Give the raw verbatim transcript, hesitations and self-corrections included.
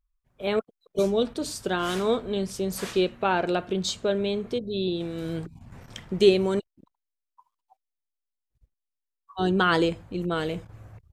È un libro molto strano, nel senso che parla principalmente di mh, demoni, no, il male, il male.